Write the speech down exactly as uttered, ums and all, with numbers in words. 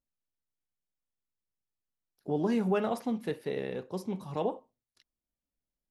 والله هو انا اصلا في في قسم كهرباء.